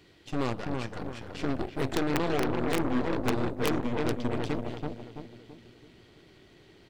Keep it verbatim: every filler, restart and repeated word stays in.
Kime aday çıkarmış? Şimdi Ekrem İmamoğlu'nun en büyük adayı, en büyük rakibi kim?